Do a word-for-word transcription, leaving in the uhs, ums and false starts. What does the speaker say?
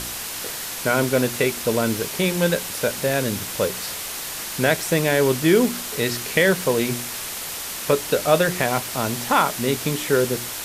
Now I'm going to take the lens that came with it and set that into place. Next thing I will do is carefully put the other half on top, making sure that